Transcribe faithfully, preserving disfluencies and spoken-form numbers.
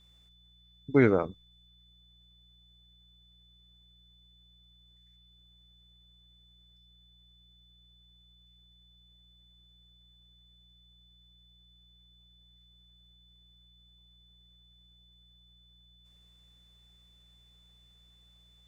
Buyur abi.